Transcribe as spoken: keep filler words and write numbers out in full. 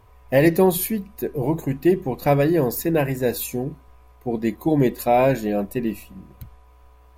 Elle est ensuite recrutée pour travailler en scénarisation pour des courts-métrages et un téléfilm.